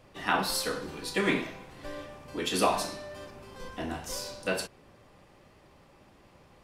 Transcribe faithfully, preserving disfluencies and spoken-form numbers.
house or who was doing it, which is awesome. And that's, that's